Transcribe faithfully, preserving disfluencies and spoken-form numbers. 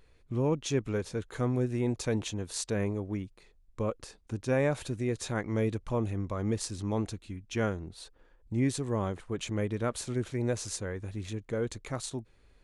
Lord Giblet had come with the intention of staying a week, but, the day after the attack made upon him by Missus Montacute Jones, news arrived which made it absolutely necessary that he should go to Castle